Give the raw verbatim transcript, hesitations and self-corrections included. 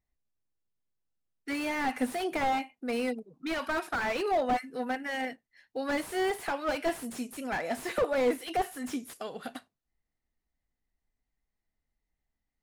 对呀，可是应该没有没有办法，因为我们我们的我们是差不多一个时期进来呀，所以我也是一个时期走啊。